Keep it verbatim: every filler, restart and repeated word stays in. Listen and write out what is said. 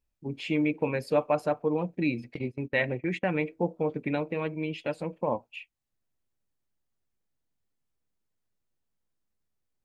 o time começou a passar por uma crise, crise interna, justamente por conta que não tem uma administração forte.